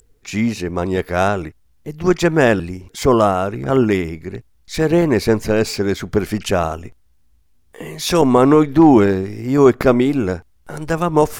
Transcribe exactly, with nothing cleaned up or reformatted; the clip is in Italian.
uccise maniacali, e due gemelli solari, allegre, serene senza essere superficiali. Insomma, noi due, io e Camilla, andavamo a